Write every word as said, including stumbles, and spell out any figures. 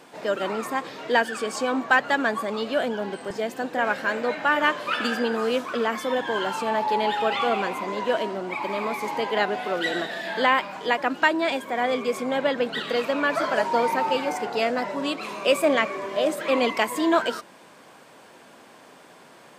que organiza la asociación Pata Manzanillo, en donde pues ya están trabajando para disminuir la sobrepoblación aquí en el puerto de Manzanillo, en donde tenemos este grave problema. La, la campaña estará del diecinueve al veintitrés de marzo para todos aquellos que quieran acudir. Es en, la, es en el Casino